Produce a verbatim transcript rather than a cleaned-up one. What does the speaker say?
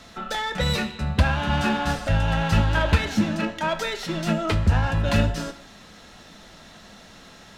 Baby, bye-bye. I wish you, I wish you.